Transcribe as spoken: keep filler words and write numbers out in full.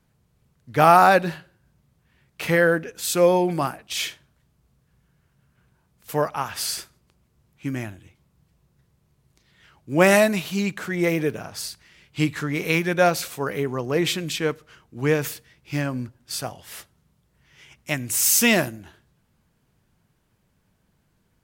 God cared so much for us, humanity. When he created us, he created us for a relationship with himself. And sin